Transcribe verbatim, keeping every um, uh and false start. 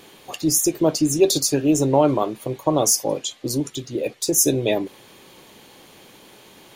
Auch die stigmatisierte Therese Neumann von Connersreuth besuchte die Äbtissin mehrmals.